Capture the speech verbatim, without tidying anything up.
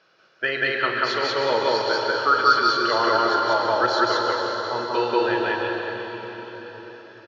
They may come so close that the first daughters call Briscoe Uncle Lynn.